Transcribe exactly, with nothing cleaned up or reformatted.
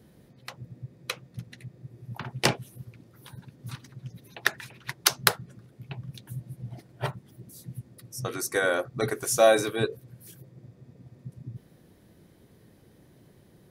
So I'm just gonna look at the size of it.